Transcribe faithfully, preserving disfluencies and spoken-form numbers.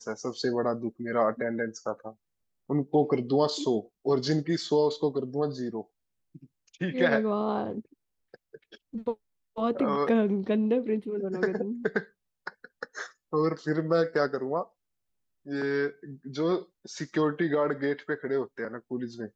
है, सबसे बड़ा दुख मेरा अटेंडेंस का था। उनको कर दूंगा सौ और जिनकी सौ उसको कर दूंगा जीरो। ठीक हे है। भगवान, ब- बहुत ही और ग- गंदे प्रिंसिपल बनोगे तुम। और फिर मैं क्या करूंगा, ये जो सिक्योरिटी गार्ड गेट पे खड़े होते हैं ना पुलिस में,